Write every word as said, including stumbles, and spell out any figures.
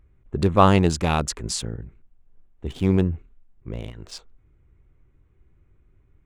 The divine is God's concern, the human, man's.